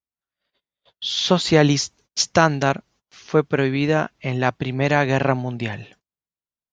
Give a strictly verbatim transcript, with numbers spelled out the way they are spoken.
Socialist Standard fue prohibida en la Primera Guerra Mundial.